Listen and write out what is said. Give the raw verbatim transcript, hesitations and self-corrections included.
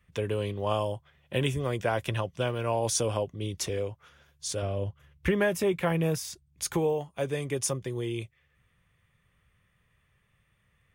they're doing well. Anything like that can help them and also help me too. So premeditate kindness, it's cool. I think it's something we